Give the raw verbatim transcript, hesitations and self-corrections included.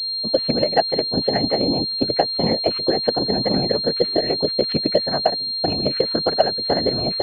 È possibile grazie alle funzionalità di identificazione e sicurezza contenute nel microprocessore. Le cui specifiche sono parte disponibili sia sul portale ufficiale del Ministero